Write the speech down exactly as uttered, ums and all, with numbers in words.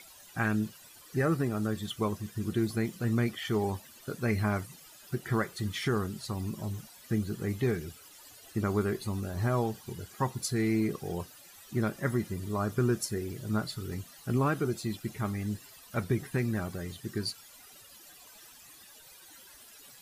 And the other thing I notice wealthy people do is they, they make sure that they have the correct insurance on, on things that they do. You know, whether it's on their health or their property or, you know, everything, liability and that sort of thing. And liability is becoming a big thing nowadays because